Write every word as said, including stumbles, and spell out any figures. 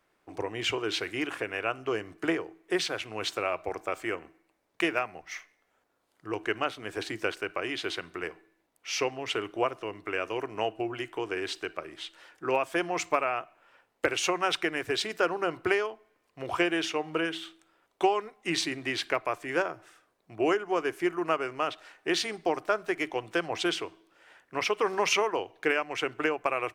compromiso de seguir generando empleo. Esa es nuestra aportación. ¿Qué damos? Lo que más necesita este país es empleo. Somos el cuarto empleador no público de este país. Lo hacemos para personas que necesitan un empleo, mujeres, hombres, con y sin discapacidad. Vuelvo a decirlo una vez más, es importante que contemos eso. Nosotros no solo creamos empleo para las